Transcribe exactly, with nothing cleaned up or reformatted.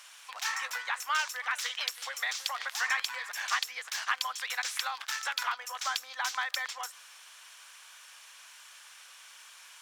Give me a small break, I say if we make front, my friend of years and days and months in the slum. John Carmen was my meal and my bed was